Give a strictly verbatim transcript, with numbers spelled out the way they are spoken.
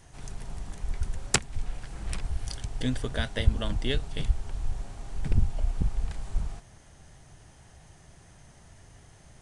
យើងធ្វើការតេម្ដងទៀតអូខេ